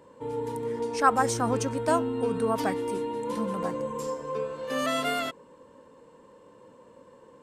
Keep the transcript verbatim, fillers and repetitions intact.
সবার সহযোগিতা ও দোয়া প্রার্থী। ধন্যবাদ।